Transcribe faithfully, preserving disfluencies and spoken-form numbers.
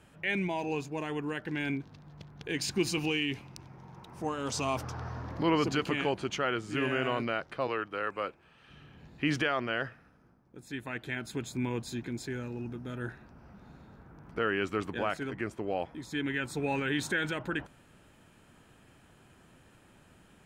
End model is what I would recommend exclusively for airsoft. A little bit so difficult to try to zoom yeah. in on that colored there, but he's down there. Let's see if I can't switch the mode so you can see that a little bit better. There he is. There's the yeah, black the, against the wall. You see him against the wall there. He stands out pretty.